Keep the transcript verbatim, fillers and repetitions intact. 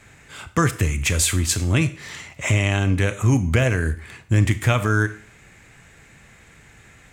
birthday just recently, and uh, who better than to cover